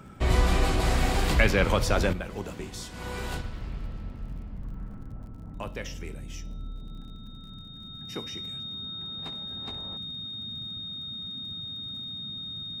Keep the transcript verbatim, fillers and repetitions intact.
ezerhatszáz ember odavész. A testvére is. Sok sikert!